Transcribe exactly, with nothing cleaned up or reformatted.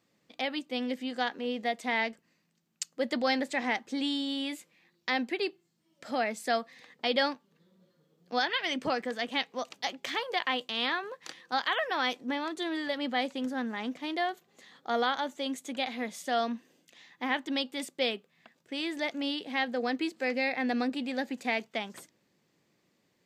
everything if you got me the tag with the boy in the straw hat, please. I'm pretty poor, so I don't, well, I'm not really poor because I can't, well, kind of I am. Well, I don't know, I, my mom doesn't really let me buy things online, kind of. A lot of things to get her, so I have to make this big. Please let me have the one-piece burger and the Monkey D. Luffy tag, thanks.